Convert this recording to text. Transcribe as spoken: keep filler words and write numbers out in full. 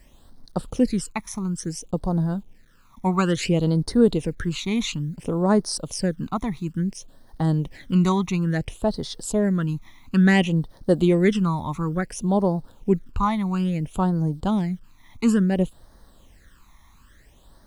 of Clytie's excellences upon her, or whether she had an intuitive appreciation of the rites of certain other heathens, and, indulging in that fetish ceremony, imagined that the original of her wax model would pine away and finally die, is a metaphor.